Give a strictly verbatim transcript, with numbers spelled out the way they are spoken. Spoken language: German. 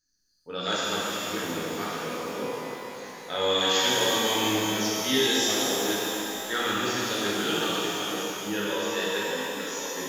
Oder reicht dann auch die Figuren gemacht oder so. Aber ich finde auch immer, ein Spiel ist halt auch nicht, ja, man muss nicht sagen, wir will natürlich das Bier aus der Decke, das auf jeden